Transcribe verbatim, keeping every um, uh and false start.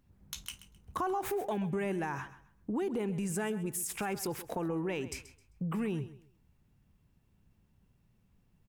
Colorful umbrella wey dem design with stripes of color red, green,